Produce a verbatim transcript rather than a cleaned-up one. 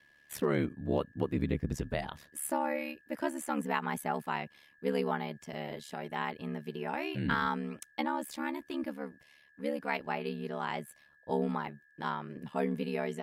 through what, what the video clip is about. So because the song's about myself, I really wanted to show that in the video. Mm. Um, and I was trying to think of a really great way to utilise all my um, home videos